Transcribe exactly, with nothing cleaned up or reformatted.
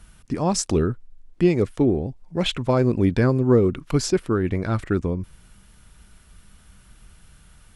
The ostler, being a fool, rushed violently down the road, vociferating after them.